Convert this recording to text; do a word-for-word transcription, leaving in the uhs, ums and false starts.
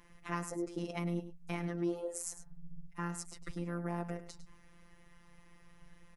"Hasn't he any enemies?" asked Peter Rabbit.